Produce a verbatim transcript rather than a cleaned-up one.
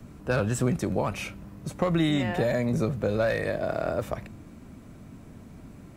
that I just went to watch. It's probably yeah. Gangs of Ballet. Uh, fuck.